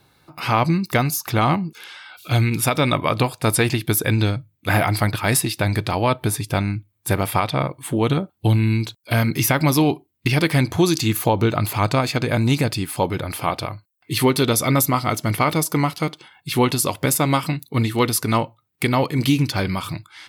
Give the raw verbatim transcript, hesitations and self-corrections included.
haben, ganz klar. Ähm, es hat dann aber doch tatsächlich bis Ende, äh, Anfang dreißig dann gedauert, bis ich dann selber Vater wurde. Und ähm, ich sag mal so, ich hatte kein Positiv-Vorbild an Vater, ich hatte eher ein Negativ-Vorbild an Vater. Ich wollte das anders machen, als mein Vater es gemacht hat. Ich wollte es auch besser machen und ich wollte es genau genau im Gegenteil machen.